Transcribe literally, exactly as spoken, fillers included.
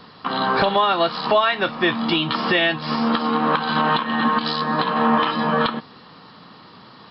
Come on, let's find the fifteen cents.